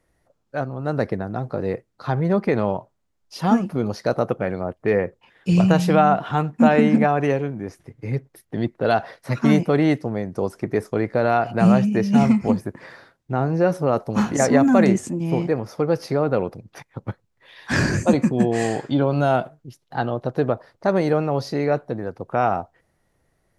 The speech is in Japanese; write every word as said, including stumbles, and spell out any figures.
あの、なんだっけな、なんかで、髪の毛のシャはい。ンプーの仕方とかいうのがあって、え私はえ。 反対側でやるんですって、えって言ってみたら、先はい。にトリートメントをつけて、それから流してシャンプーをしええ。て、なんじゃそらと思って、あ、いや、そうなんでやっぱり、そう、ですね。もそれは違うだろうと思って、やっぱり、やっぱりこう、いろんな、あの、例えば、多分いろんな教えがあったりだとか、